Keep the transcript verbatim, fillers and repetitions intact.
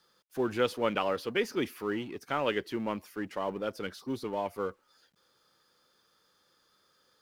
for just one dollar. So basically free. It's kind of like a two-month free trial, but that's an exclusive offer.